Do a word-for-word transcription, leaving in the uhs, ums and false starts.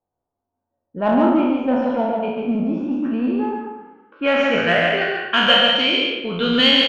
La modélisation est une discipline qui a ses règles adaptées au domaine